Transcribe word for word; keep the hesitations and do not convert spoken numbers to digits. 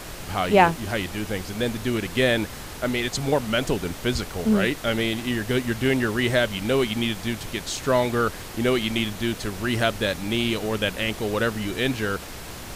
how you yeah. how you do things, and then to do it again. I mean, it's more mental than physical, mm-hmm. right? I mean, you're go, you're doing your rehab. You know what you need to do to get stronger. You know what you need to do to rehab that knee or that ankle, whatever you injure.